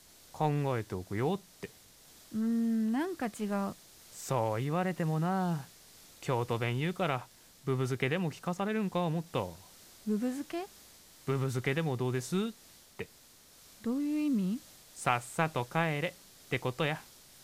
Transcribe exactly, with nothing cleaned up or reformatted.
考えておくよって。うーん、なんか違う。そう言われてもな。京都弁言うからブブ漬けでも聞かされるんか思った。ブブ漬け？ブブ漬けでもどうですって。どういう意味？さっさと帰れってことや。